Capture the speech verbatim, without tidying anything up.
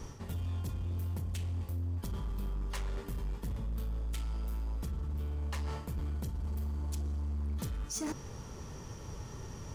下